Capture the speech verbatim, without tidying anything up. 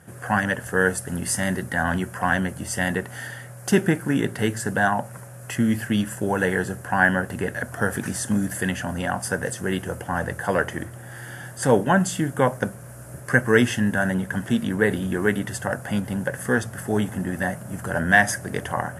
prime it first, then you sand it down, you prime it, you sand it. Typically it takes about two, three, four layers of primer to get a perfectly smooth finish on the outside that's ready to apply the color to. So once you've got the preparation done and you're completely ready, you're ready to start painting, but first, before you can do that, you've got to mask the guitar.